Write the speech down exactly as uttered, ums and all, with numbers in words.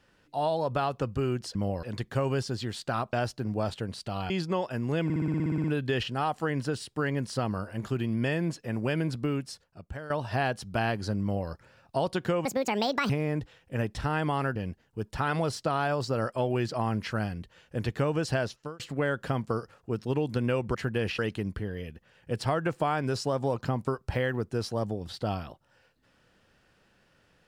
All about the boots more. And Tecovas is your stop best in Western style. Seasonal and limited edition offerings this spring and summer, including men's and women's boots, apparel, hats, bags, and more. All Tecovas boots are made by hand and a time-honored in with timeless styles that are always on trend. And Tecovas has first wear comfort with little to no tradition break-in period. It's hard to find this level of comfort paired with this level of style.